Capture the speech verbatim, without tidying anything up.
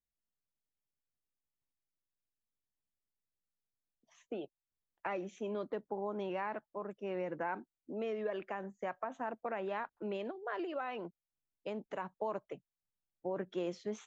Sí, ahí sí no te puedo negar porque de verdad medio alcancé a pasar por allá, menos mal iba en, en transporte, porque eso es